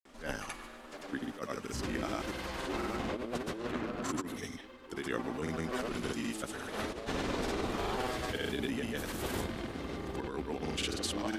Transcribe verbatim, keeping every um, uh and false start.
Now, regard this we are proving that they are willing to leave and in the end, we're all just smart.